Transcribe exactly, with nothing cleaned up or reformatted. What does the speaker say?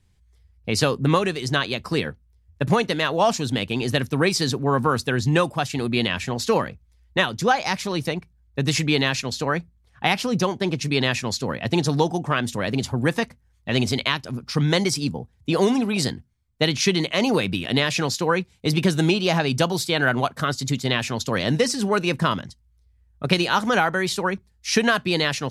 Okay, so the motive is not yet clear. The point that Matt Walsh was making is that if the races were reversed, there is no question it would be a national story. Now, do I actually think that this should be a national story? I actually don't think it should be a national story. I think it's a local crime story. I think it's horrific. I think it's an act of tremendous evil. The only reason that it should in any way be a national story is because the media have a double standard on what constitutes a national story. And this is worthy of comment. Okay, the Ahmaud Arbery story should not be a national